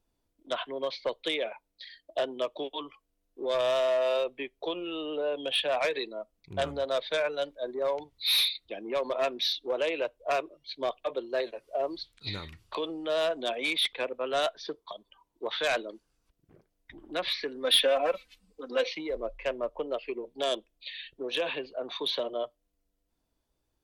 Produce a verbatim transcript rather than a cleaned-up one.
نحن نستطيع أن نقول وبكل مشاعرنا أننا فعلا اليوم يعني يوم أمس وليلة أمس ما قبل ليلة أمس نعم. كنا نعيش كربلاء صدقا وفعلا نفس المشاعر، لا سيما كما كنا في لبنان نجهز أنفسنا